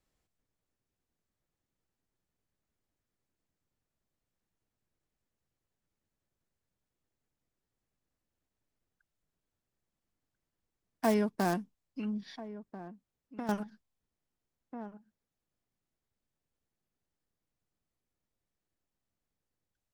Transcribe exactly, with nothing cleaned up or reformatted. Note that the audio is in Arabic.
ايوه فعلا. مم. ايوه فعلا. فعلا. فعلا.